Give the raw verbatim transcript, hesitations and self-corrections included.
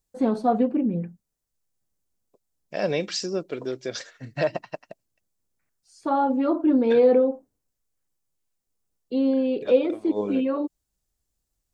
Assim, eu só vi o primeiro. É, nem precisa perder o tempo. Só vi o primeiro. E Eu esse vou ler. filme